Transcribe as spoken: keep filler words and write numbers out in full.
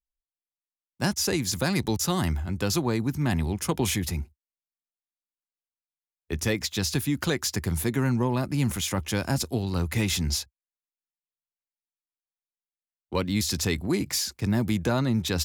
That saves valuable time and does away with manual troubleshooting. It takes just a few clicks to configure and roll out the infrastructure at all locations. What used to take weeks can now be done in just